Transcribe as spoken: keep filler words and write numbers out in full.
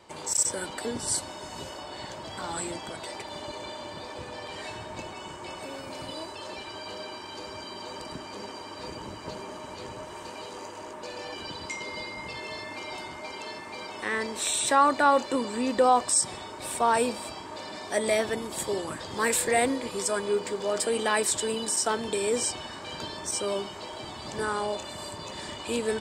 circles. Ah, you got it. And shout out to Redox five eleven four, my friend. He's on YouTube also. He live streams some days, so now he will